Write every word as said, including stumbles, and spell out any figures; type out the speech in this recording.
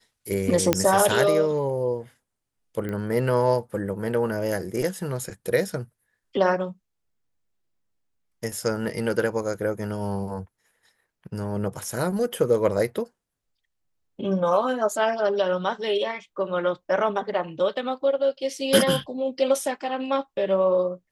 Eh, necesario, necesario por lo menos, por lo menos una vez al día, si no se estresan. claro. Eso en, en otra época creo que no, no, no pasaba mucho, ¿te acordáis tú? No, o sea, lo, lo más veía es como los perros más grandotes, me acuerdo que sí era común que los sacaran más, pero